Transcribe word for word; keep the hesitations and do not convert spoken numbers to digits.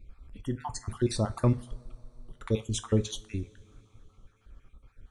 It did not increase our comfort, but gave us greater speed.